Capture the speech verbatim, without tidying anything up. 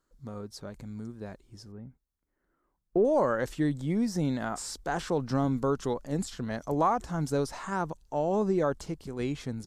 mode so I can move that easily. Or if you're using a special drum virtual instrument, a lot of times those have all the articulations